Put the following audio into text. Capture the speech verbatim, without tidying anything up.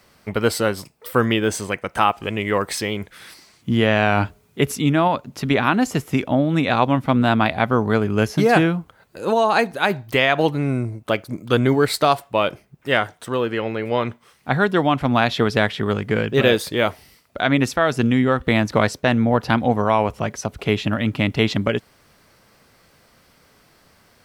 but this is, for me, this is like the top of the New York scene. Yeah. It's, you know, to be honest, it's the only album from them I ever really listened yeah. to. Well, I I dabbled in like the newer stuff, but yeah, it's really the only one. I heard their one from last year was actually really good. It is, yeah. I mean, as far as the New York bands go, I spend more time overall with like Suffocation or Incantation, but it's